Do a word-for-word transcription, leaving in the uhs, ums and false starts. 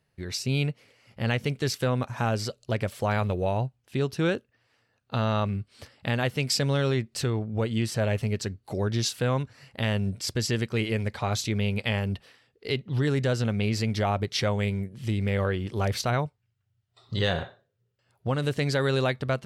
you're seeing. And I think this film has like a fly on the wall feel to it. Um, and I think similarly to what you said, I think it's a gorgeous film, and specifically in the costuming, and it really does an amazing job at showing the Maori lifestyle. Yeah. One of the things I really liked about